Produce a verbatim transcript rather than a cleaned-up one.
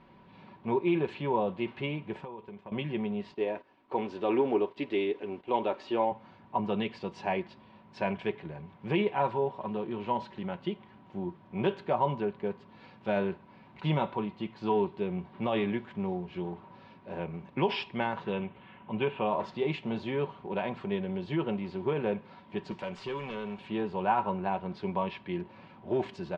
No elf Joer D P gefauert dem Familienminister kommen sie da mal auf die Idee, einen Plan d'Action an der nächsten Zeit zu entwickeln. Wie auch an der Urgence Klimatik, wo nicht gehandelt wird, weil Klimapolitik soll dem neuen Lückno so ähm, Lust machen. Und dafür als die erste Mesure oder eine von den Mesuren, die sie holen, für Subventionen, für Solaranlagen zum Beispiel, aufzusetzen.